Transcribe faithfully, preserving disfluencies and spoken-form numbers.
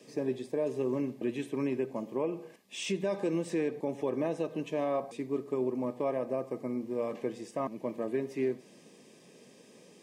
Se înregistrează în Registrul Unic de Control și dacă nu se conformează, atunci sigur că următoarea dată când ar persista în contravenție